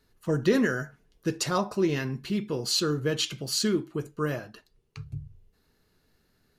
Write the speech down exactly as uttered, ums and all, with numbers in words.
For dinner, the Talklian people serve vegetable soup with bread.